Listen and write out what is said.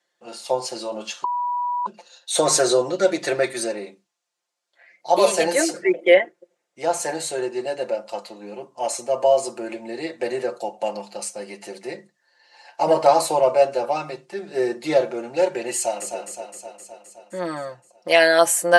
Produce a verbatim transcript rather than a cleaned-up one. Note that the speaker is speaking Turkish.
Son sezonu çıktı. Son sezonunu da bitirmek üzereyim. Ama İyi senin gidiyor mu peki? Ya senin söylediğine de ben katılıyorum. Aslında bazı bölümleri beni de kopma noktasına getirdi. Ama daha sonra ben devam ettim. Ee, diğer bölümler beni sardı. Hmm. Yani aslında